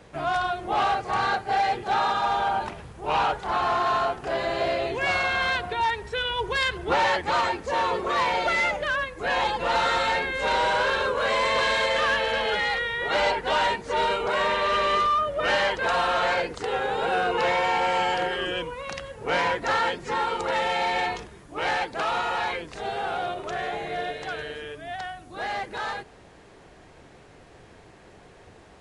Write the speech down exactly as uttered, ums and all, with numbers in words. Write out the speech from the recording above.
What have they done? What have they done? We're going to win! We're going to win! We're going to win! We're going to win! We're going to win! We're going to win! We're going to win! We're going